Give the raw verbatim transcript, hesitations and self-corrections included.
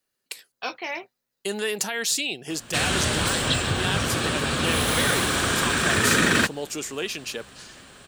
Okay. In the entire scene, his dad is dying. They have a very complex, tumultuous relationship.